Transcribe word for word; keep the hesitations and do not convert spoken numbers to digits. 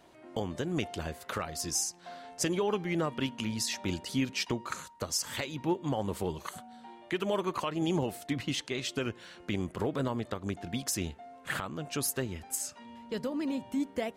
und ein Midlife-Crisis. Die Seniorenbühne Briglis spielt hier das Stück «Das Keibo Mannenvolk». Guten Morgen, Karin Imhoff. Du bist gestern beim Probenachmittag mit dabei gewesen. Kennen Sie das denn jetzt? Ja, Dominik, die Tage